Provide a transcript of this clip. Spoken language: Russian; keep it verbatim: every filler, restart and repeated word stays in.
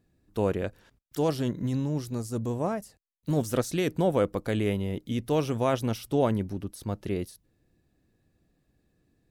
Торе. Тоже не нужно забывать, ну, взрослеет новое поколение, и тоже важно, что они будут смотреть.